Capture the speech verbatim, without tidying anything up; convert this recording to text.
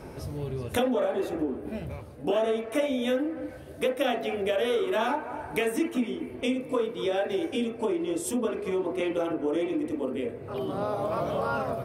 kan bora da shigo borai kayan ga kajin gare ira ga zikiri il koy diyane il koy ne subal kiyo makai do han borai ne ngiti borbe